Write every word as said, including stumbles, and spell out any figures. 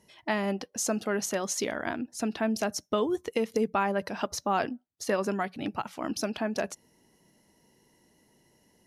and some sort of sales C R M. Sometimes that's both if they buy like a HubSpot sales and marketing platform. Sometimes that's